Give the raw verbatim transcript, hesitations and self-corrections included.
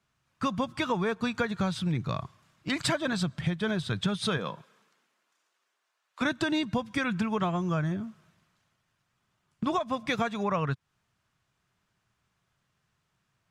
그 법궤가 왜 거기까지 갔습니까? 일 차전에서 패전했어요. 졌어요. 그랬더니 법궤를 들고 나간 거 아니에요? 누가 법궤 가지고 오라 그랬어요?